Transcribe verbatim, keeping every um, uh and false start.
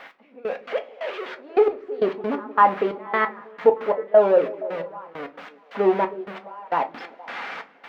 ยี่สิบสี่กุมภาพันธ์ปีหน้าบวกเลยหรือนะว่าอะไร